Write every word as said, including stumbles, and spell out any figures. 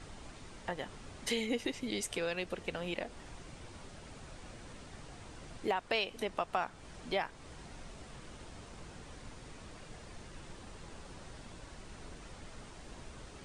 Allá. Y es que bueno, ¿y por qué no gira? La P de papá. Ya.